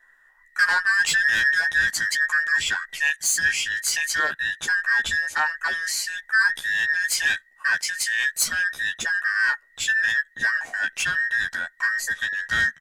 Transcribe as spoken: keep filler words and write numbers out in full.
高二十年的第九阶段的上篇四十七节与整个军方关系过于密切，或积极参与整个指令任何战略的公司运营的